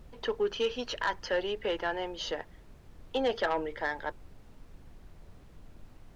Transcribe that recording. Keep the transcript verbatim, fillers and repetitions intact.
تو قوطی هیچ عطاری پیدا نمیشه. اینه که آمریکا انقدر